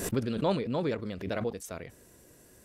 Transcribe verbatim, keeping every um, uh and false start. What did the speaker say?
выдвинуть новые, новые аргументы и доработать старые.